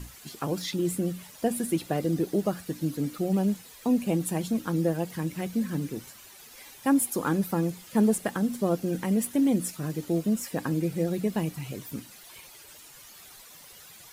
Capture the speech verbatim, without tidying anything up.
nicht ausschließen, dass es sich bei den beobachteten Symptomen um Kennzeichen anderer Krankheiten handelt. Ganz zu Anfang kann das Beantworten eines Demenzfragebogens für Angehörige weiterhelfen.